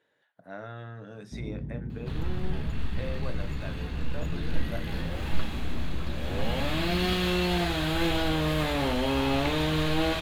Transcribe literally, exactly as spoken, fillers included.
Ah, sí, en Perú, eh, bueno, claro, en Estados Unidos acá